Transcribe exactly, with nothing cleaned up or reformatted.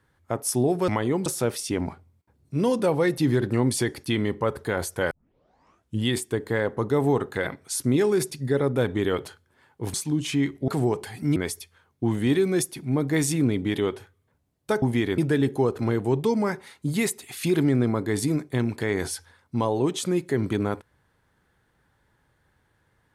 От слова «моем» совсем. Но давайте вернемся к теме подкаста. Есть такая поговорка «смелость города берет». В случае у квот неуверенность, уверенность магазины берет. Так уверен, недалеко от моего дома есть фирменный магазин эм ка эс – молочный комбинат.